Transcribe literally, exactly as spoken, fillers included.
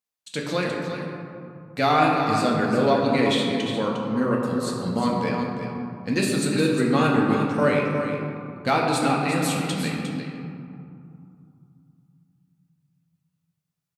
declared, God is under no obligation to work miracles among them. And this is a good reminder when praying. God does not answer to me.